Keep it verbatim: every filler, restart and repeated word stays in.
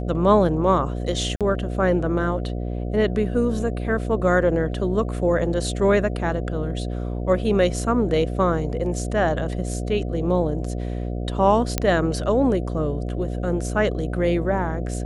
The mullein moth is sure to find them out, and it behooves the careful gardener to look for and destroy the caterpillars, or he may someday find, instead of his stately mulleins, tall stems only clothed with unsightly gray rags.